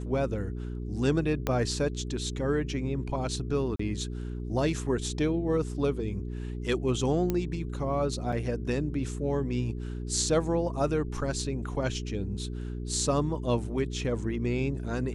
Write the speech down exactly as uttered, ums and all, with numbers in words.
weather, limited by such discouraging impossibilities, life were still worth living, it was only because I had then before me several other pressing questions, some of which have remained unanswered.